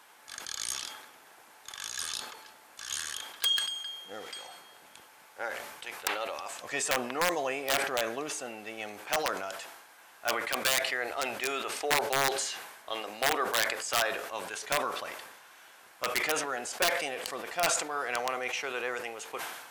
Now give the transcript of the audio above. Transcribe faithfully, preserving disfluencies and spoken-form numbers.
There we go. All right, take the nut off. Okay, so normally after I loosen the impeller nut, I would come back here and undo the four bolts on the motor bracket side of this cover plate. But because we're inspecting it for the customer and I want to make sure that everything was put